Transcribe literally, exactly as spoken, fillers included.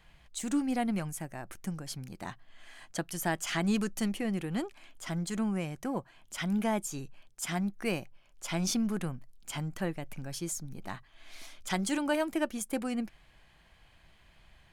주름이라는 명사가 붙은 것입니다. 접두사 잔이 붙은 표현으로는 잔주름 외에도 잔가지, 잔꾀, 잔심부름, 잔털 같은 것이 있습니다. 잔주름과 형태가 비슷해 보이는